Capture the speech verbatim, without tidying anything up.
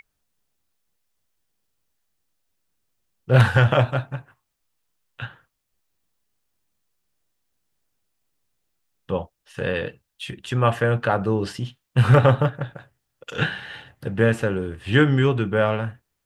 Bon, c'est, tu, tu m'as fait un cadeau aussi. Eh bien, c'est le vieux mur de Berlin.